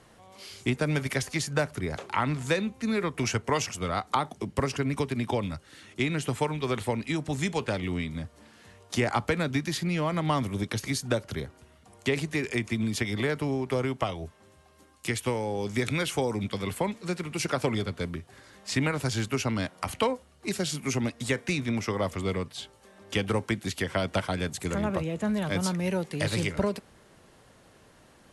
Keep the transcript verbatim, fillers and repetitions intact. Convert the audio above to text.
Ήταν με δικαστική συντάκτρια. Αν δεν την ερωτούσε, πρόσεξε τώρα, πρόσεξε Νίκο την εικόνα. Είναι στο Φόρουμ των Δελφών ή οπουδήποτε αλλού είναι. Και απέναντί της είναι η Ιωάννα Μάνδρου, δικαστική συντάκτρια. Και έχει την εισαγγελία του, του Αριουπάγου. Και στο Διεθνές Φόρουμ των Δελφών δεν τη ρωτούσε καθόλου για τα τέμπη. Σήμερα θα συζητούσαμε αυτό ή θα συζητούσαμε γιατί η δημοσιογράφος δεν ρώτησε. Και ντροπή της και τα χάλια της κτλ. Καλά, παιδιά, ήταν δυνατόν να μην ρωτήσει.